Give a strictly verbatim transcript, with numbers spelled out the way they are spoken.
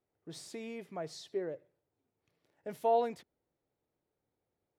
Receive my spirit. And falling to